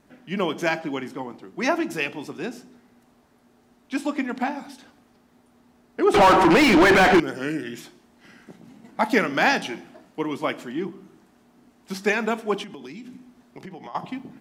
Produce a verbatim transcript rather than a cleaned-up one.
You know exactly what he's going through. We have examples of this. Just look in your past. It was hard for me way back in the eighties. I can't imagine what it was like for you to stand up for what you believe when people mock you.